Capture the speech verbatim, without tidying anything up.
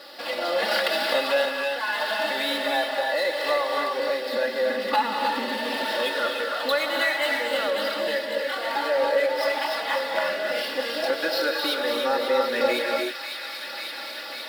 And then we have the egg. Well, where's the eggs right here? Where did their eggs go? These are eggs. So this is a female, not male.